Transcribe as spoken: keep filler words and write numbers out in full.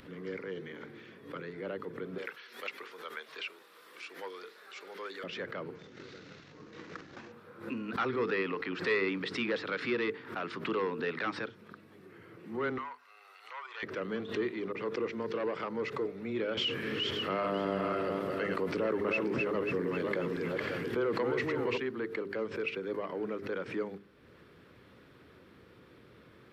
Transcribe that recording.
en R N A para llegar a comprender más profundamente su, su, modo de, su modo de llevarse a cabo. ¿Algo de lo que usted investiga se refiere al futuro del cáncer? Bueno, no directamente, y nosotros no trabajamos con miras a encontrar una solución al problema del cáncer. Pero como es muy posible que el cáncer se deba a una alteración